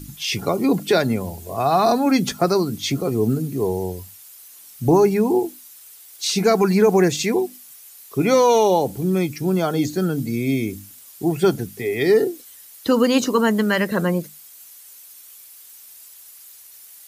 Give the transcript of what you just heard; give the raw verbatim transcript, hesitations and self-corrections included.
지갑이 없자니요. 아무리 찾아봐도 지갑이 없는겨. 뭐유? 지갑을 잃어버렸시오? 그려, 분명히 주머니 안에 있었는데 없었댔대. 두 분이 주고받는 말을 가만히